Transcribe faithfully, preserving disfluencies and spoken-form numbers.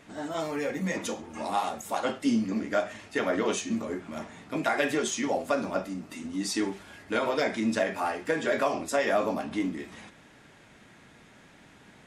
啊！我哋有啲咩做？哇！發咗癲咁而家，即係為咗個選舉係咪？咁大家知道鼠王芬同阿田田二少兩個都係建制派，跟住喺九龍西又有一個民建聯。